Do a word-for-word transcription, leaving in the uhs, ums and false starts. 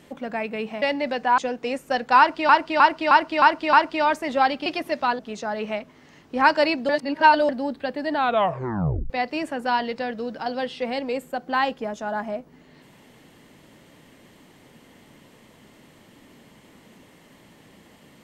लगाई गई है। ने बताया चलते सरकार की ओर की ओर की ओर की ओर की ओर की ओर से जारी की से पालन की जा रही है। यहाँ करीब दो किलो दूध प्रतिदिन आ रहा है। पैंतीस हजार लीटर दूध अलवर शहर में सप्लाई किया जा रहा है।